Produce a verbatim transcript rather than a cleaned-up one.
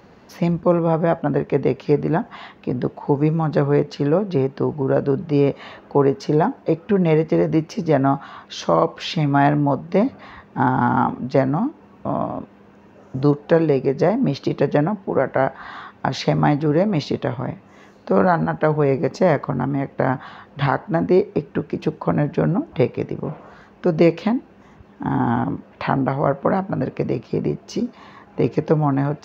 সিম্পলভাবে আপনাদেরকে দেখিয়ে দিলাম, কিন্তু খুবই মজা হয়েছিল যেহেতু গুঁড়া দুধ দিয়ে করেছিলাম। একটু নেড়ে চেড়ে দিচ্ছি যেন সব সেমাইয়ের মধ্যে যেন দুধটা লেগে যায়, মিষ্টিটা যেন পুরাটা সেমাই জুড়ে মিষ্টিটা হয়। তো রান্নাটা হয়ে গেছে, এখন আমি একটা ঢাকনা দিয়ে একটু কিছুক্ষণের জন্য ঢেকে দিব। তো দেখেন ঠান্ডা হওয়ার পরে আপনাদেরকে দেখিয়ে দিচ্ছি, দেখে তো মনে হচ্ছে